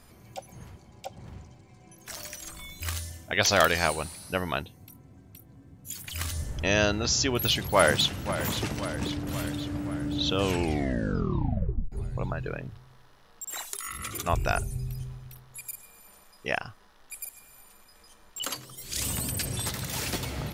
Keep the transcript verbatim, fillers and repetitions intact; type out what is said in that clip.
I guess I already have one. Never mind. And let's see what this requires. Requires, requires, requires, requires. So, what am I doing? Not that. Yeah.